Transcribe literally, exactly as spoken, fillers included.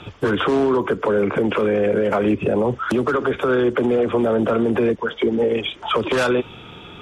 del sur o que por el centro de, de Galicia, ¿no? Yo creo que esto depende fundamentalmente de cuestiones sociales